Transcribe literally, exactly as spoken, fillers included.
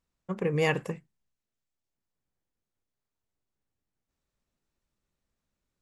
¿no? Premiarte.